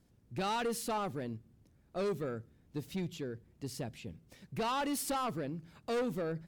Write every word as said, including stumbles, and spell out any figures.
God is sovereign over the future deception. God is sovereign over